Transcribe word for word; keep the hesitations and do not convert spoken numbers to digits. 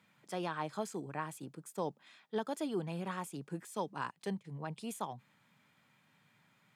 จะย้ายเข้าสู่ราศีพฤษภแล้วก็จะอยู่ในราศีพฤษภอ่ะจนถึงวันที่สอง